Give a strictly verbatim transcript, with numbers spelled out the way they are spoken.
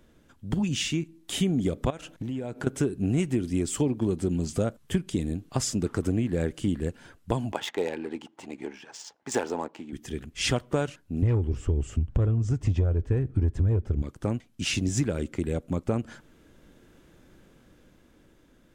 Bu işi kim yapar, liyakatı nedir diye sorguladığımızda Türkiye'nin aslında kadınıyla erkeğiyle bambaşka yerlere gittiğini göreceğiz. Biz her zamanki gibi bitirelim. Şartlar ne olursa olsun paranızı ticarete, üretime yatırmaktan, işinizi layıkıyla yapmaktan